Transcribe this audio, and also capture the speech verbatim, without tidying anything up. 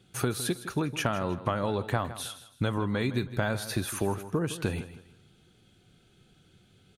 The sickly child, by all accounts, never made it past his fourth birthday.